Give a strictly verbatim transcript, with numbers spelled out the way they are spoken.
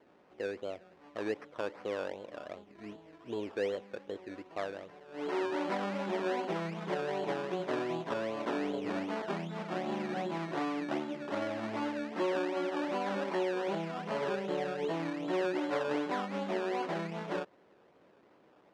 there's a, a rich cultural uh, museum that they can be part of.